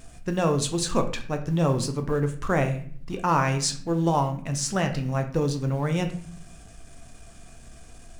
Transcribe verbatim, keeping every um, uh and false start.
The nose was hooked like the nose of a bird of prey. The eyes were long and slanting like those of an Oriental.